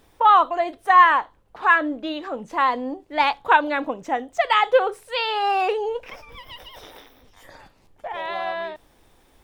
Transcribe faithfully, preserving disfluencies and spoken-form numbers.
บอกเลยจ้ะความดีของฉันและความงามของฉันชนะทุกสิ่ง